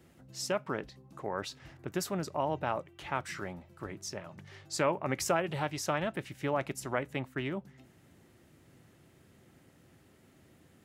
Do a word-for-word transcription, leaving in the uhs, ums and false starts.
separate course, but this one is all about capturing great sound. So I'm excited to have you sign up if you feel like it's the right thing for you.